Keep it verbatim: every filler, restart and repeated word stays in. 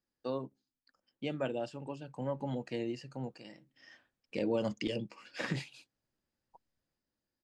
todo. Y en verdad son cosas que uno como que dice como que qué buenos tiempos.